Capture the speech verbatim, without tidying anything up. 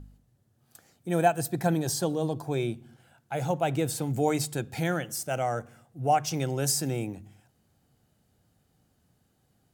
You know, without this becoming a soliloquy, I hope I give some voice to parents that are watching and listening.